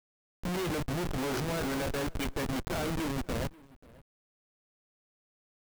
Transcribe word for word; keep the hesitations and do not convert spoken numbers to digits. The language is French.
Mais le groupe rejoint le label britannique I D M